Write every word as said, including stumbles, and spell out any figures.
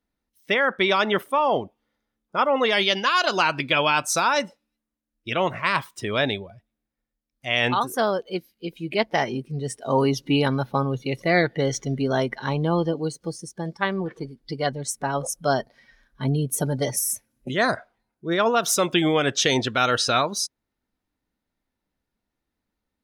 therapy on your phone. Not only are you not allowed to go outside, you don't have to anyway. And also, if, if you get that, you can just always be on the phone with your therapist and be like, I know that we're supposed to spend time with t- together, spouse, but I need some of this. Yeah. We all have something we want to change about ourselves.